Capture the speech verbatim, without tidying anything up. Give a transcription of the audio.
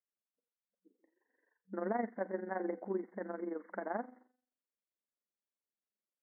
Nola esaten da leku izen hori euskaraz?